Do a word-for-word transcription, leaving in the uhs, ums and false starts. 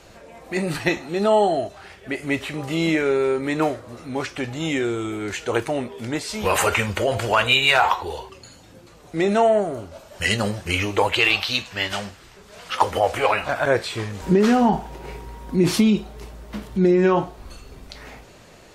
Mais, mais, mais non, mais, mais tu me dis, euh, mais non, moi je te dis, euh, je te réponds, mais si. Bah, enfin, tu me prends pour un ignare, quoi. Mais non. Mais non, il joue dans quelle équipe, mais non. Je comprends plus rien. Ah, là, tu... Mais non, mais si, mais non.